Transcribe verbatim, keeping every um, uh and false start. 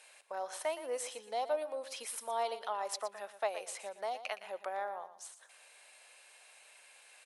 While saying this, he never removed his smiling eyes from her face, her neck and her bare arms.